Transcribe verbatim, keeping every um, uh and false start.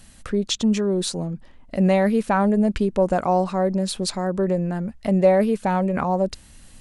preached in Jerusalem. And there he found in the people that all hardness was harbored in them, and there he found in all the